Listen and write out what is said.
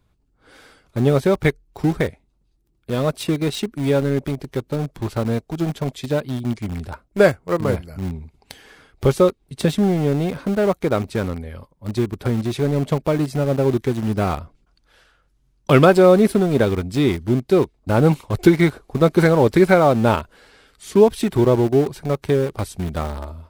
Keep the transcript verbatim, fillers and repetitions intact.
안녕하세요. 백구 회 양아치에게 십위안을 삥 뜯겼던 부산의 꾸준 청취자 이인규입니다. 네, 오랜만입니다. 네, 음. 벌써 이천십육 년이 한 달밖에 남지 않았네요. 언제부터인지 시간이 엄청 빨리 지나간다고 느껴집니다. 얼마 전이 수능이라 그런지 문득 나는 어떻게 고등학교 생활을 어떻게 살아왔나 수없이 돌아보고 생각해 봤습니다.